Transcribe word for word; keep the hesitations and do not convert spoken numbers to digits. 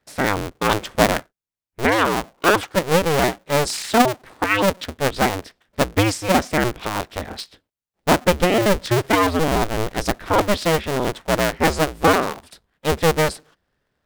Sam on Twitter. Now, Osprey Media is so proud to present the B C S M podcast. What began in two thousand eleven as a conversation on Twitter has evolved into this